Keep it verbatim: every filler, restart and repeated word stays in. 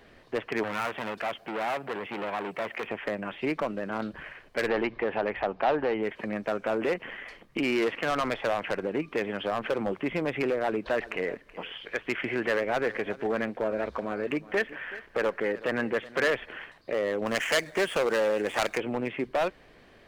dels tribunals en el cas Piaf, de les il·legalitats que se feien així, condenant per delictes a l'exalcalde i extenient alcalde, i és que no només se van fer delictes, sinó se van fer moltíssimes il·legalitats que pues, és difícil de vegades que se puguen enquadrar com a delictes, però que tenen després eh, un efecte sobre les arques municipals